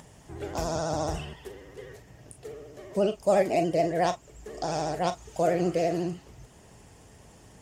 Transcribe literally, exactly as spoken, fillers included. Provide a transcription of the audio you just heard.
uh, whole corn and then rock uh, rock corn, then